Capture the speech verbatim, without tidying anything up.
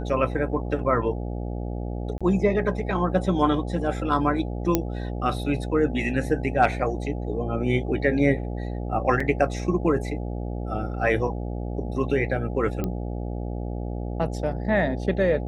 চলাফেরা করতে পারবো। তো ওই জায়গাটা থেকে আমার কাছে মনে হচ্ছে যে আসলে আমার একটু সুইচ করে বিজনেসের দিকে আসা উচিত, এবং আমি ওইটা নিয়ে অলরেডি কাজ শুরু করেছি। আই হোপ খুব দ্রুত এটা আমি করে ফেলবো। আচ্ছা, হ্যাঁ সেটাই আর